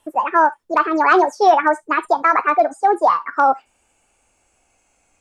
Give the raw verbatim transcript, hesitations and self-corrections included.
然后你把它扭来扭去，然后拿剪刀把它各种修剪，然后